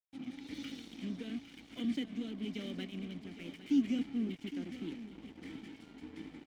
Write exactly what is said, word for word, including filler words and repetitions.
Juga omset jual beli jawaban ini mencapai tiga puluh juta rupiah.